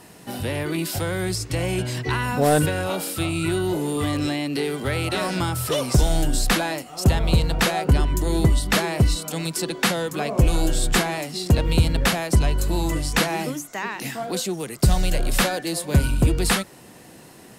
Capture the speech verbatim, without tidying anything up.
Very first day I One. fell for you and landed right on my face. Boom, splash, stab me in the back, I'm bruised, bash. Threw me to the curb like blues, trash. Left me in the past like who is that? Who's that? Damn, wish you would've told me that you felt this way. You been swinging